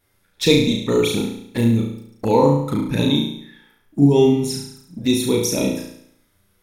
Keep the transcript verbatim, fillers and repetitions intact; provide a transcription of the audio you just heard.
check the person and or company who owns this website.